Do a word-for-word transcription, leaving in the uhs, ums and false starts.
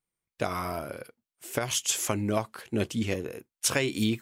der først får nok, når de her tre